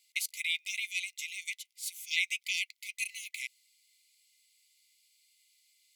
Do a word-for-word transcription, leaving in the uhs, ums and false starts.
ਇਸ ਖਰੀਦਦਾਰੀ ਵਾਲੇ ਜ਼ਿਲ੍ਹੇ ਵਿੱਚ ਸਫਾਈ ਦੀ ਘਾਟ ਖਤਰਨਾਕ ਹੈ।